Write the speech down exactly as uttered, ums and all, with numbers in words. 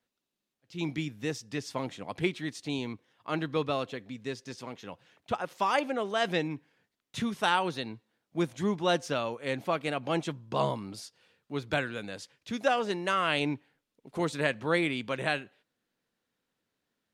a team be this dysfunctional, a Patriots team under Bill Belichick be this dysfunctional. five and eleven, two thousand with Drew Bledsoe and fucking a bunch of bums was better than this. two thousand nine, of course, it had Brady, but it had